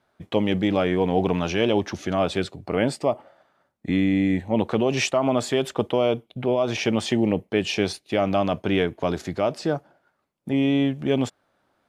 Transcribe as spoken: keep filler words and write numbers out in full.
To mi je bila i ono ogromna želja ući u finale svjetskog prvenstva. I ono, kad dođeš tamo na svjetsko, to je, dolaziš jedno sigurno pet šest jedan dana prije kvalifikacija i jednostavno